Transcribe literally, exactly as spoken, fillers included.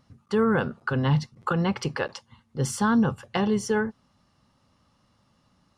Durham, Connecticut, the son of Elizur